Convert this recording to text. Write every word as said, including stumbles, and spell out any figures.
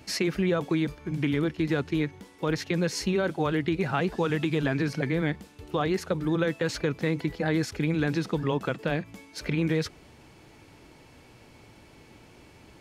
Safely आपको ये deliver की जाती है। और इसके अंदर सी आर क्वालिटी के, हाई क्वालिटी के लेंसेज लगे हुए हैं। तो आइए इसका ब्लू लाइट टेस्ट करते हैं कि क्या ये स्क्रीन लेंसेज को ब्लॉक करता है, स्क्रीन रेस